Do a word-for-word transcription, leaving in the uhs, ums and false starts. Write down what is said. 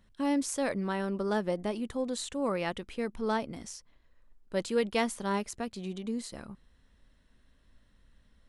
I am certain, my own beloved, that you told a story out of pure politeness, but you had guessed that I expected you to do so.